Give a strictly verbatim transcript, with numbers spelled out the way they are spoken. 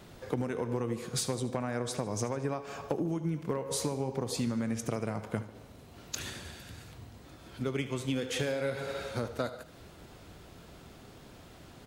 Komory odborových svazů pana Jaroslava Zavadila. O úvodní pro slovo prosím ministra Drábka. Dobrý pozdní večer. Tak